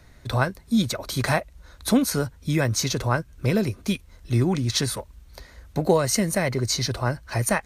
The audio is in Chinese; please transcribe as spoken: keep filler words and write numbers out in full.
团一脚踢开，从此医院骑士团没了领地，流离失所。不过现在这个骑士团还在，